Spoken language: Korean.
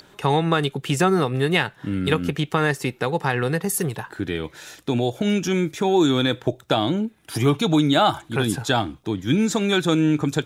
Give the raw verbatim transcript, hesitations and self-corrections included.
경험만 있고 비전은 없느냐 음. 이렇게 비판할 수 있다고 반론을 했습니다. 그래요. 또 뭐 홍준표 의원의 복당 두려울 게 뭐 있냐 이런 그렇죠. 입장. 또 윤석열 전 검찰